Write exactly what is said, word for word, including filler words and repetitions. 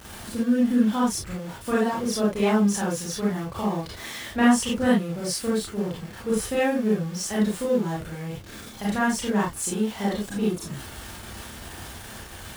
The Moon Hoon Hospital, for that was what the almshouses were now called, Master Glennie was first warden, with fair rooms and a full library, and Master Ratsey, head of the bedesmen.